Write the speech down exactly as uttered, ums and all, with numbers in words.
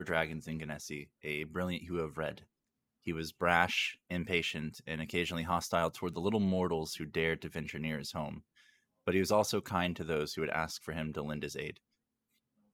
for Dragons in Genesi, a brilliant hue of red. He was brash, impatient, and occasionally hostile toward the little mortals who dared to venture near his home. But he was also kind to those who would ask for him to lend his aid.